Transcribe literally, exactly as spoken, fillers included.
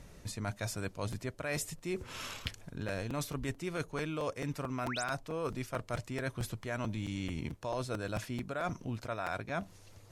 insieme a Cassa Depositi e Prestiti. Il nostro obiettivo è quello, entro il mandato, di far partire questo piano di posa della fibra ultralarga